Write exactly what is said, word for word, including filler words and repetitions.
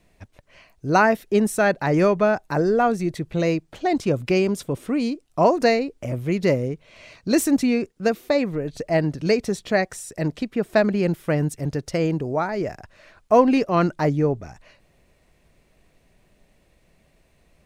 Life inside Ayoba allows you to play plenty of games for free all day, every day. Listen to you, the favorite and latest tracks and keep your family and friends entertained while only on Ayoba.